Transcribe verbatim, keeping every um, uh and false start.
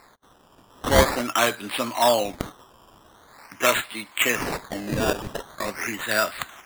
cracking open some old dusty chest in the garden of his house.